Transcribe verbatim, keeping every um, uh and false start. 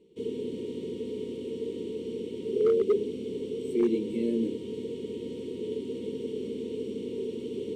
feeding him and